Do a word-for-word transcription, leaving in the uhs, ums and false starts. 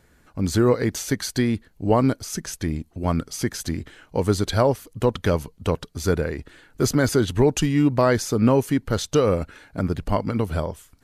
on zero eight six zero, one six zero, one six zero or visit health dot gov dot z a. This message brought to you by Sanofi Pasteur and the Department of Health.